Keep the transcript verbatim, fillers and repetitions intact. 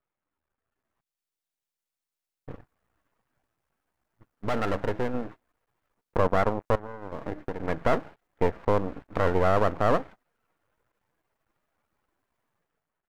Bueno, le ofrecen probar un juego experimental que es con realidad avanzada.